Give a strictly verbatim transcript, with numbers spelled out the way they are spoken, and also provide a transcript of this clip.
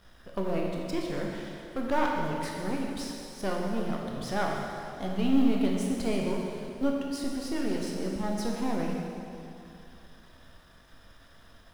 owing to Titter, forgot Lake's grapes, so he helped himself, and leaning against the table, looked superciliously upon Sir Harry.